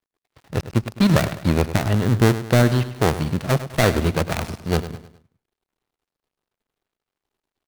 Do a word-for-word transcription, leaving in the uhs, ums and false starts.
Es gibt viele aktive Vereine in Burgstall, die vorwiegend auf freiwilliger Basis wirken.